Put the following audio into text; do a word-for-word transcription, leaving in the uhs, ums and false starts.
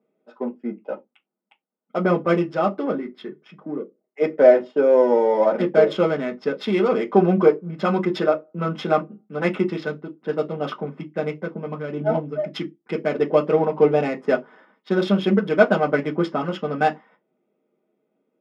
sconfitta. Abbiamo pareggiato a Lecce, sicuro. E perso a E Riquelme. perso a Venezia. Sì, vabbè, comunque diciamo che ce l'ha non ce l'ha non è che c'è stato c'è stata una sconfitta netta come magari il No. Monza che ci che perde quattro a uno col Venezia. Se la son sempre giocata, ma perché quest'anno secondo me